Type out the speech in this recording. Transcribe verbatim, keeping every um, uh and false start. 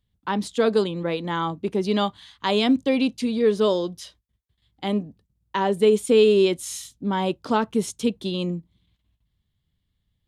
I'm struggling right now because, you know, I am thirty-two years old. And as they say, it's my clock is ticking.